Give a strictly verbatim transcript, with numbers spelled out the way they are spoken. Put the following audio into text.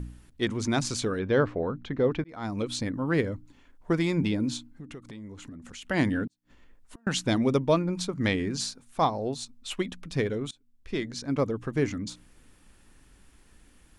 It was necessary, therefore, to go to the island of Saint Maria, where the Indians, who took the Englishmen for Spaniards, furnished them with abundance of maize, fowls, sweet potatoes, pigs, and other provisions.